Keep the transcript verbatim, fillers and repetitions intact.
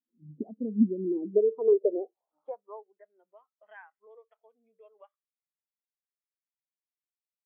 ci approvisionnement ba nga xamante ne ceeb boobu dem na ba raar loolu taxoon ñu doon wax